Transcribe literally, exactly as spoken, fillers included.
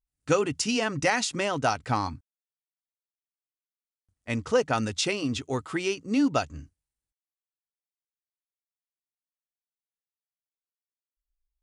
Go to t m dash mail dot com and click on the Change or Create New button.